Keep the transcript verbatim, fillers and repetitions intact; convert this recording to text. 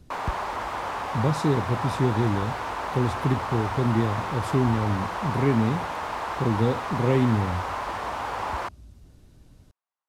Va ser a petició d'ella que l'escriptor canvià el seu nom René pel de Rainer.